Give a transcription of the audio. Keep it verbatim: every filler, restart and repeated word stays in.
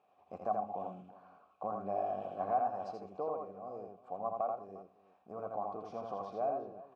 estamos con, con la, las ganas de hacer historia, ¿no? De formar parte de, de una construcción social